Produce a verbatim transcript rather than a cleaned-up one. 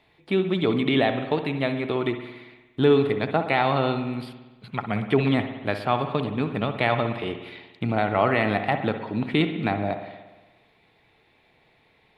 Chứ ví dụ như đi làm bên khối tư nhân như tôi đi, lương thì nó có cao hơn, mặt bằng chung nha, là so với khối nhà nước thì nó cao hơn thiệt, nhưng mà rõ ràng là áp lực khủng khiếp, nào là